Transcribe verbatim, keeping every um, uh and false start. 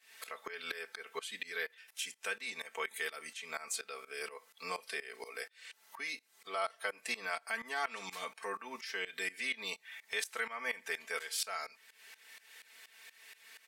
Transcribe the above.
fra quelle per così dire cittadine, poiché la vicinanza è davvero notevole. Qui la cantina Agnanum produce dei vini estremamente interessanti.